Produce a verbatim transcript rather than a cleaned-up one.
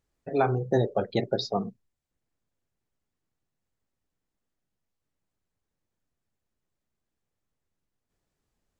la mente de cualquier persona.